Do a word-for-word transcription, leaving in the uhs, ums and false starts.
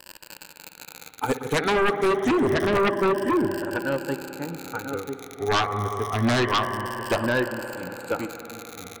I don't know what they do. I don't know what they do. I don't know if they can. I don't know if they can. Right in the I know you can. I know you can.